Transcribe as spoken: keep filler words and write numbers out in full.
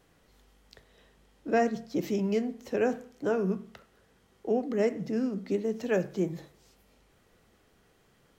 Verkefingen tröttnade upp och blev dugelig trött in.